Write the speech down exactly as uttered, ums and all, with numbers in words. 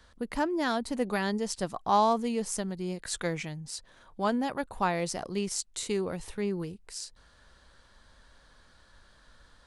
We come now to the grandest of all the Yosemite excursions, one that requires at least two or three weeks.